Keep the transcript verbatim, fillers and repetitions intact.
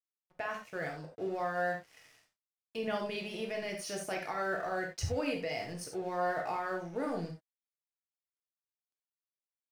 bathroom, or, you know, maybe even it's just like our, our toy bins or our room.